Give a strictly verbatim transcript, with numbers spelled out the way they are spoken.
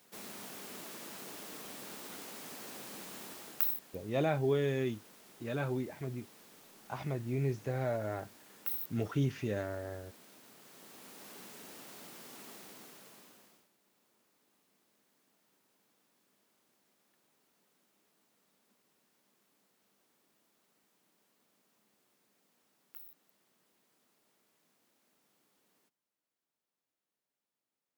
يا لهوي، يا لهوي، احمد ي... احمد يونس ده مخيف يا.